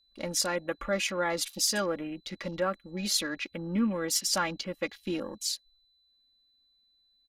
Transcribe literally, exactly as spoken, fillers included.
inside the pressurized facility to conduct research in numerous scientific fields.